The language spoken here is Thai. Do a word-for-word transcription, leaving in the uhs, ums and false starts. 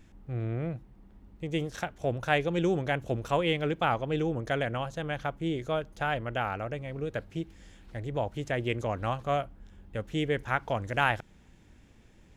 อืมจริงๆผมใครก็ไม่รู้เหมือนกันผมเขาเองกันหรือเปล่าก็ไม่รู้เหมือนกันแหละเนาะใช่ไหมครับพี่ก็ใช่มาด่าเราได้ไงไม่รู้แต่พี่อย่างที่บอกพี่ใจเย็นก่อนเนาะก็เดี๋ยวพี่ไปพักก่อนก็ได้ครับ